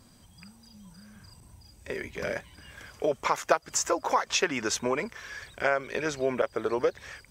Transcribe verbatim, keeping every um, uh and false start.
There we go. All puffed up. It's still quite chilly this morning. Um, it has warmed up a little bit.